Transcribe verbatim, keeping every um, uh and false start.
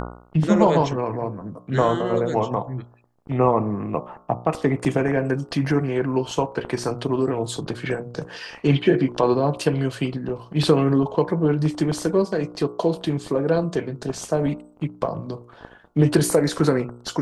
Non lo No, faccio no, più. no, no, no, no, Non no, lo Remo, faccio no. più. No, no, no. A parte che ti fai le canne tutti i giorni e lo so perché sento l'odore e non sono deficiente. E in più hai pippato davanti a mio figlio. Io sono venuto qua proprio per dirti questa cosa e ti ho colto in flagrante mentre stavi pippando. Mentre stavi, scusami, scusami.